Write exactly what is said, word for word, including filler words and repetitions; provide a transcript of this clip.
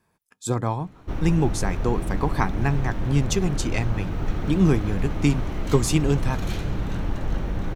Do đó, linh mục giải tội phải có khả năng ngạc nhiên trước anh chị em mình, những người nhờ đức tin, cầu xin ơn tha.